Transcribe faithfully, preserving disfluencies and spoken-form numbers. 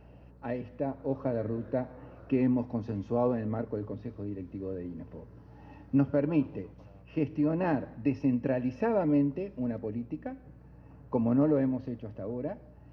a esta hoja de ruta que hemos consensuado en el marco del Consejo Directivo de INAPOV. Nos permite gestionar descentralizadamente una política, como no lo hemos hecho hasta ahora,